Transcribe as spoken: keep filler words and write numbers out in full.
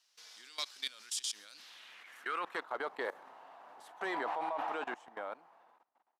유르마 클리너를 쓰시면 이렇게 가볍게 스프레이 몇 번만 뿌려주시면